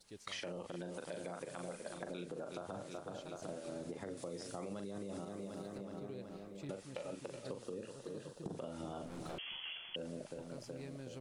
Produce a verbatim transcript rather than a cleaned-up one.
عشان ارجع اعمل الحاجه اللي بداتها لها دي حاجه كويسه عموما يعني يعني يعني سوفت وير